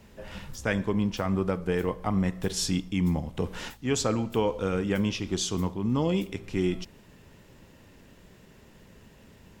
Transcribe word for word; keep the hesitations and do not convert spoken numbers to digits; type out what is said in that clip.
sta incominciando davvero a mettersi in moto. Io saluto eh, gli amici che sono con noi e che